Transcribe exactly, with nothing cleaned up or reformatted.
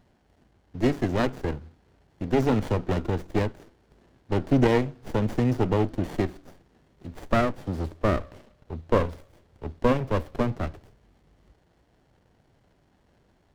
This is Axel. He doesn't shop like us yet, but today something is about to shift. It starts with a spark, a pulse, a point of contact.